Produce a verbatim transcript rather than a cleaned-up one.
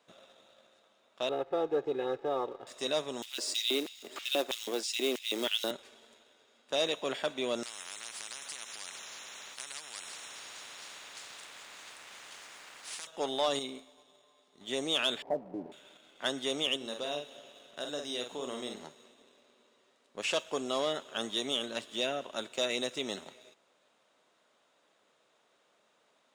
قال أفادت الآثار اختلاف المفسرين اختلاف المفسرين في معنى فارق الحب والنوى على ثلاث أقوال. الأول فرق الله جميع الحب عن جميع النبات الذي يكون منه، وشق النوى عن جميع الأشجار الكائنة منه.